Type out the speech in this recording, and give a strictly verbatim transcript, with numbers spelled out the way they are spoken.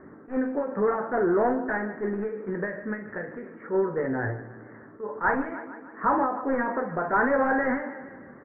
इनको थोड़ा सा लॉन्ग टाइम के लिए इन्वेस्टमेंट करके छोड़ देना है। तो आइए हम आपको यहाँ पर बताने वाले हैं